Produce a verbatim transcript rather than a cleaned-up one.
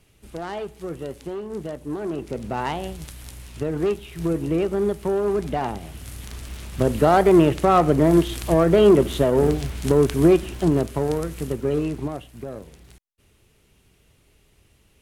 Life was a thing that money could buy. The rich would live and the poor would die. But God in his providence ordained it so, both rich and the poor to the grave must go.